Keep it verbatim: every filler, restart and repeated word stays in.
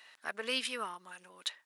I believe you are, my lord.